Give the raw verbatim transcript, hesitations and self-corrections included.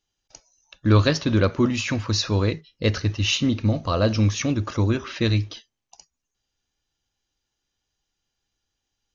Le reste de la pollution phosphorée est traité chimiquement par l'adjonction de chlorure ferrique.